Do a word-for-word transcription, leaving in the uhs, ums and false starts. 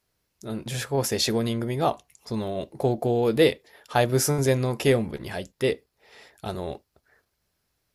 女子高生よん、ごにん組が、その、高校で廃部寸前の軽音部に入って、あの、